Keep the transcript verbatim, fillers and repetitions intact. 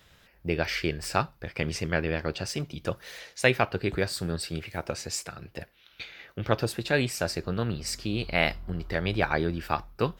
della scienza, perché mi sembra di averlo già sentito, sta di fatto che qui assume un significato a sé stante. Un protospecialista, secondo Minsky, è un intermediario di fatto